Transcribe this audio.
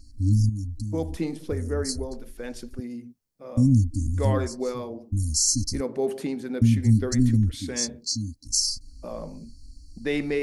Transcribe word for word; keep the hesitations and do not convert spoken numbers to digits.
Both teams played very well defensively, uh, guarded well. You know, both teams ended up shooting thirty-two percent. Um, they made